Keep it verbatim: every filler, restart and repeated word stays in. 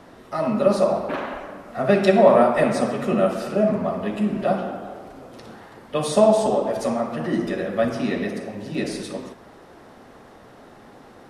Andra sa: han verkar vara en som förkunnar främmande gudar. De sa så eftersom han predikade evangeliet om Jesus och